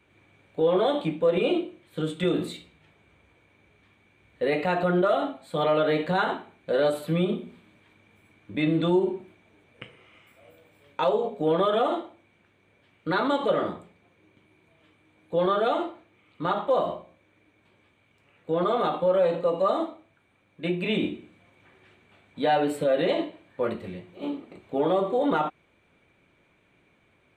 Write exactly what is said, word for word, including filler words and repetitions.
कोण किपरि सृष्टि होछि रेखाखंड सरल रेखा रश्मि बिंदु आउ कोणर नामकरण कोणर माप कोण मापर एकक डिग्री या विषय रे पढ़ी कोण को माप